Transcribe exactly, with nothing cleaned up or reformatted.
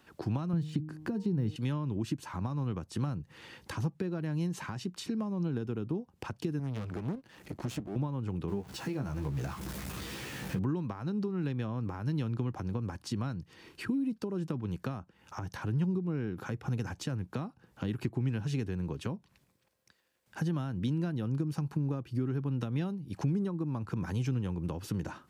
구만 원씩 끝까지 내시면 오십사만 원을 받지만 다섯 배가량인 사십칠만 원을 내더라도 받게 되는 연금은 구십오만 원 정도로 차이가 나는 겁니다. 물론 많은 돈을 내면 많은 연금을 받는 건 맞지만 효율이 떨어지다 보니까 아, 다른 연금을 가입하는 게 낫지 않을까? 아, 이렇게 고민을 하시게 되는 거죠. 하지만 민간 연금 상품과 비교를 해본다면 이 국민연금만큼 많이 주는 연금도 없습니다.